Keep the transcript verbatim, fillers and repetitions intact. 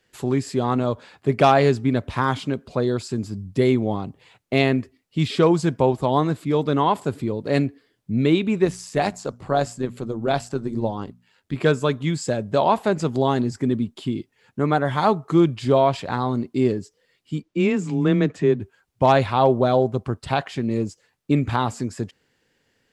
Feliciano. The guy has been a passionate player since day one, and he shows it both on the field and off the field. And maybe this sets a precedent for the rest of the line, because like you said, the offensive line is going to be key. No matter how good Josh Allen is, he is limited by how well the protection is in passing situations.